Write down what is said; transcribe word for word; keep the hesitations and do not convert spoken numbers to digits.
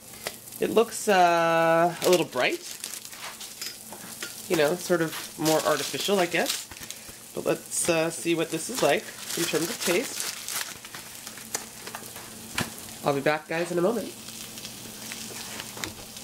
It looks uh, a little bright, you know, sort of more artificial, I guess. But let's uh, see what this is like in terms of taste. I'll be back, guys, in a moment.